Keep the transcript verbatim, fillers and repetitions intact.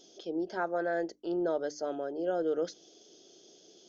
که میتوانند این نابسامانی را درست